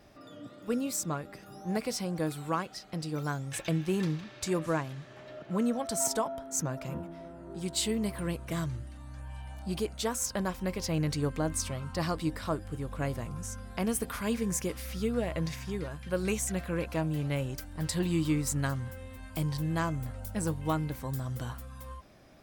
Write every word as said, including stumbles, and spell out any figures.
When you smoke, nicotine goes right into your lungs and then to your brain. When you want to stop smoking, you chew Nicorette gum. You get just enough nicotine into your bloodstream to help you cope with your cravings. And as the cravings get fewer and fewer, the less Nicorette gum you need until you use none. And none is a wonderful number.